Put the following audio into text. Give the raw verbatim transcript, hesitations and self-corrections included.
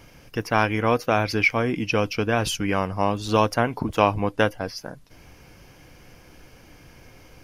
که تغییرات و ارزش‌های ایجاد شده از سوی آنها ذاتاً کوتاه مدت هستند.